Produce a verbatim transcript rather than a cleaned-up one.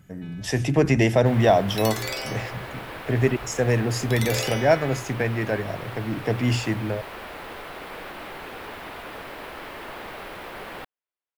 Se tipo ti devi fare un viaggio, preferisci avere lo stipendio australiano o lo stipendio italiano? Capi- capisci il...